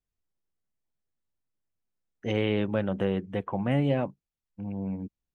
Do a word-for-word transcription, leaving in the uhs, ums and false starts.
Eh, bueno, de, de comedia, mm,